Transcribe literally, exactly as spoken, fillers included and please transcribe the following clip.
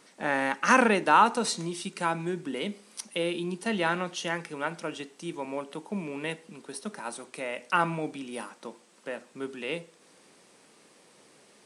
Eh, arredato significa meublé e in italiano c'è anche un altro aggettivo molto comune in questo caso che è ammobiliato per meublé.